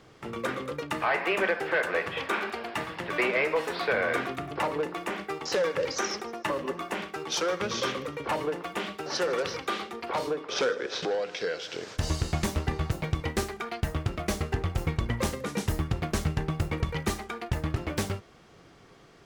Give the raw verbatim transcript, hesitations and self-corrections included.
I deem it a privilege to be able to serve. Public service. Public service. Public service. Public service. Broadcasting.